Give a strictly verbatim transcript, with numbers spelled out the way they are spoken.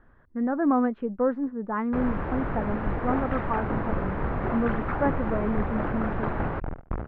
In another moment, she had burst into the dining room of twenty-seven and flung up her paws in heaven, and moved expressively in making a communication.